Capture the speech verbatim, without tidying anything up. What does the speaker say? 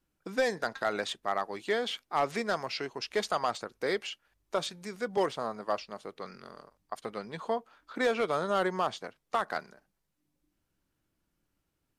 Δεν ήταν καλές οι παραγωγές, αδύναμος ο ήχος και στα master tapes. Τα σι ντι δεν μπόρεσαν να ανεβάσουν αυτόν τον, αυτό τον ήχο. Χρειαζόταν ένα remaster. Τα έκανε.